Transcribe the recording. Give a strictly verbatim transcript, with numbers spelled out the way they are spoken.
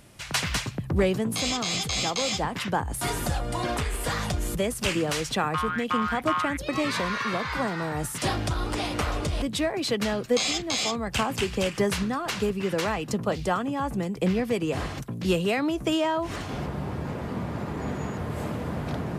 Raven-Symone's Double Dutch Bus. This video is charged with making public transportation look glamorous. The jury should note that being a former Cosby kid does not give you the right to put Donny Osmond in your video. You hear me, Theo?